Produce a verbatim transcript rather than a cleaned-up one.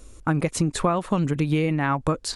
I'm getting twelve hundred a year now, but